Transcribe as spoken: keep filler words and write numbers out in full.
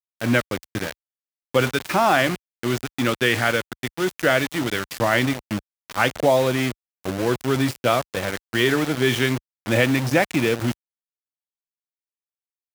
and Netflix today. But at the time, it was, you know, they had a particular strategy where they were trying to do high quality, award-worthy stuff. They had a creator with a vision, and they had an executive who